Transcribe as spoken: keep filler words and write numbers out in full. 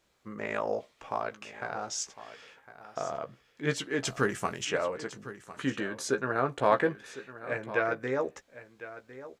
male podcast. Uh, it's it's a pretty funny show. It's a pretty funny few dudes sitting around talking, and uh, they'll and uh, they'll.